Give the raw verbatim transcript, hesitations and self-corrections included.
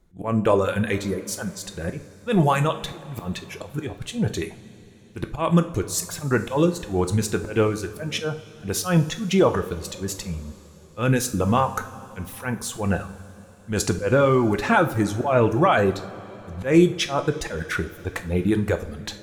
one dollar and eighty-eight cents today, then why not take advantage of the opportunity? The department put six hundred dollars towards Mister Beddoes' adventure and assigned two geographers to his team, Ernest Lamarck and Frank Swanell. Mister Beddoes would have his wild ride, but they'd chart the territory for the Canadian government.